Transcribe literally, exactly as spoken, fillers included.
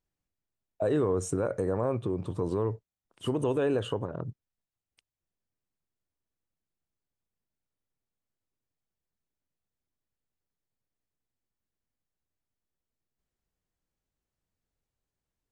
ايوه بس لا يا جماعه، انتوا انتوا بتهزروا. شوف الضفادع ايه اللي اشربها يا عم.